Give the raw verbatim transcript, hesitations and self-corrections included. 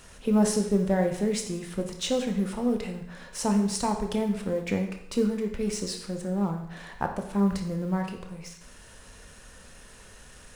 He must have been very thirsty, for the children who followed him saw him stop again for a drink two hundred paces further on, at the fountain in the marketplace.